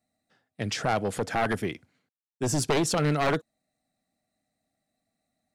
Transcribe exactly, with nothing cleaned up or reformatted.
and travel photography. This is based on an article